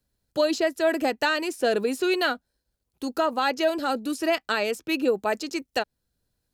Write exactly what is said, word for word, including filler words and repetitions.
पयशे चड घेता आनी सर्विसूय ना. तुका वाजेवन हांव दुसरें आय.एस.पी. घेवपाचें चिंत्तां.